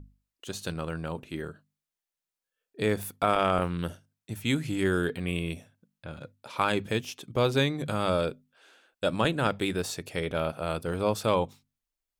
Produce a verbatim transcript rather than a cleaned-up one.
just another note here. If um if you hear any uh, high-pitched buzzing, uh, that might not be the cicada. Uh, there's also